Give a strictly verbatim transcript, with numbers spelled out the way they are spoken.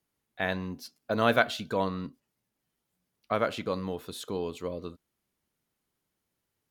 and and I've actually gone, I've actually gone more for scores rather than